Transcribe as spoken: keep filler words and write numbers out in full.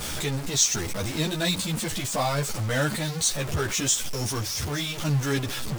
In history. By the end of nineteen fifty-five, Americans had purchased over three hundred